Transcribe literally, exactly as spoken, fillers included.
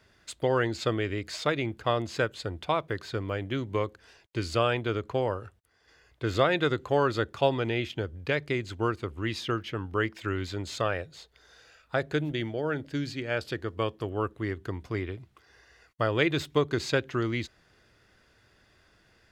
exploring some of the exciting concepts and topics in my new book, Design to the Core. Design to the Core is a culmination of decades worth of research and breakthroughs in science. I couldn't be more enthusiastic about the work we have completed. My latest book is set to release